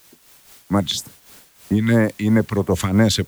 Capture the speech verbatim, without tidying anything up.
Μάλιστα. Είναι, είναι πρωτοφανές σε